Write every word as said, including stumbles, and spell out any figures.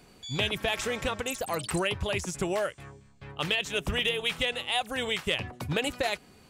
Manufacturing companies are great places to work. Imagine a three-day weekend every weekend. Manufac-